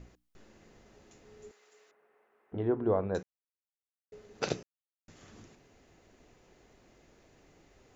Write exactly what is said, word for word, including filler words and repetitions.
Не люблю Анет.